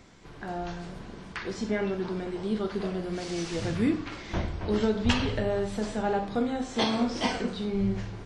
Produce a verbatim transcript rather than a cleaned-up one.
Euh, aussi bien dans le domaine des livres que dans le domaine des, des revues. Aujourd'hui, euh, ça sera la première séance d'une